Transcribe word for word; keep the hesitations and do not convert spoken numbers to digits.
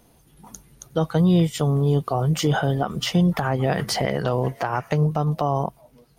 落緊雨仲要趕住去林村大洋斜路打乒乓波